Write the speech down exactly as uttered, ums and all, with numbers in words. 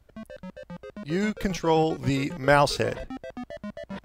You control the mouse head.